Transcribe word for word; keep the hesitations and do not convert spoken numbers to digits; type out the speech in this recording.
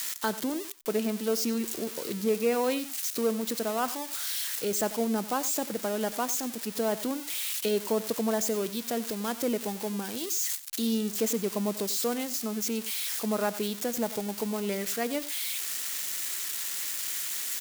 atún, por ejemplo, si llegué hoy, tuve mucho trabajo, eh, saco una pasta, preparo la pasta, un poquito de atún, eh, corto como la cebollita, el tomate, le pongo maíz y qué sé yo, como tostones, no sé si como rapiditas, la pongo como en el air fryer.